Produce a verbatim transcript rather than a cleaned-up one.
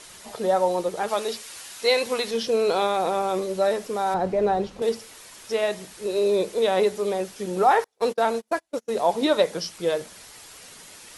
Aufklärung und das einfach nicht den politischen, äh, ähm, sag ich jetzt mal, Agenda entspricht, der äh, ja jetzt so Mainstream läuft und dann zack, ist sie auch hier weggespielt.